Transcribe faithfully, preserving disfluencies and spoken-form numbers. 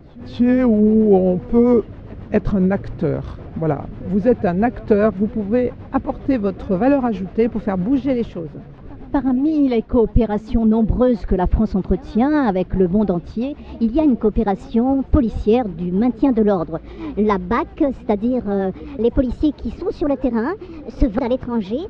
métier où on peut être un acteur. Voilà, vous êtes un acteur, vous pouvez apporter votre valeur ajoutée pour faire bouger les choses. Parmi les coopérations nombreuses que la France entretient avec le monde entier, il y a une coopération policière du maintien de l'ordre. La B A C, c'est-à-dire euh, les policiers qui sont sur le terrain, se vont à l'étranger